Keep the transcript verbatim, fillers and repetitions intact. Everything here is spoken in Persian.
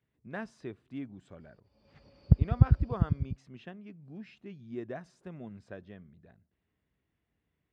نه سفتی گوساله رو. اینا وقتی با هم میکس میشن یه گوشت یه دست منسجم میدن.